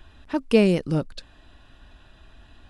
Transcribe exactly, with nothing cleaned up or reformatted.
How gay it looked!